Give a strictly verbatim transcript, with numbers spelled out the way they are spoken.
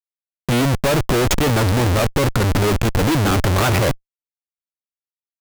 Team پر coach کے نظم و ضبط اور کنٹرول کی کمی ناگوار ہے۔